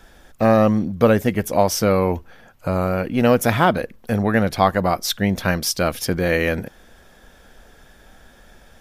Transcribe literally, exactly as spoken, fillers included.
Um, but I think it's also, uh, you know, it's a habit. And we're going to talk about screen time stuff today. And